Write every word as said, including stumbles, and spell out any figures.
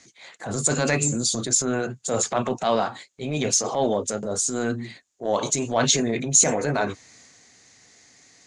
可是这个在直说就是真的是办不到啦，因为有时候我真的是我已经完全没有印象我在哪里